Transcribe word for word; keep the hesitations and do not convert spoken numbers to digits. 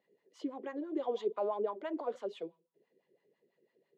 S'il vous plaît, ne le dérangez pas, on est en pleine conversation.